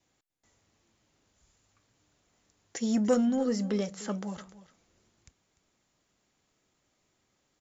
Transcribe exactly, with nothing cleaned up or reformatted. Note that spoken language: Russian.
ты ебанулась блядь собор